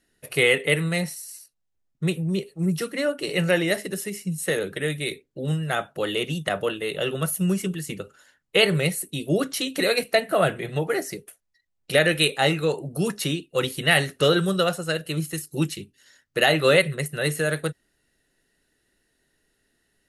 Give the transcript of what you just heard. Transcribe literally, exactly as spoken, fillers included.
Es que Hermes, mi- mi- mi- yo creo que en realidad, si te soy sincero, creo que una polerita, ponle algo más muy simplecito. Hermes y Gucci creo que están como al mismo precio. Claro que algo Gucci original, todo el mundo vas a saber que vistes Gucci, pero algo Hermes, nadie se dará cuenta.